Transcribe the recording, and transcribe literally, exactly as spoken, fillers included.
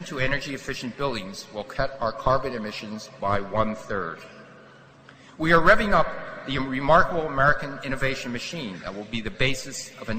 to energy efficient buildings will cut our carbon emissions by one-third. We are revving up the remarkable American innovation machine that will be the basis of a